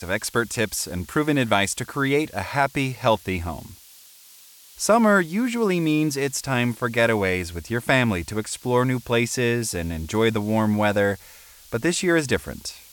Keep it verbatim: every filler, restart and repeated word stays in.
of expert tips and proven advice to create a happy, healthy home. Summer usually means it's time for getaways with your family to explore new places and enjoy the warm weather, but this year is different.